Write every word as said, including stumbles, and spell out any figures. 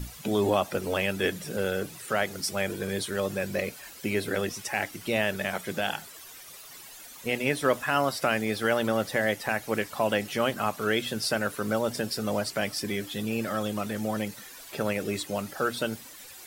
blew up and landed, uh, fragments landed in Israel, and then they the Israelis attacked again after that. In Israel-Palestine, the Israeli military attacked what it called a joint operations center for militants in the West Bank city of Jenin early Monday morning, killing at least one person.